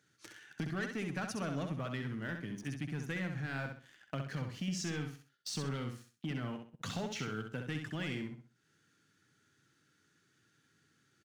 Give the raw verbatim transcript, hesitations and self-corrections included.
The great thing, that's what I love about Native Americans, is because they have had a cohesive sort of, you know, culture that they claim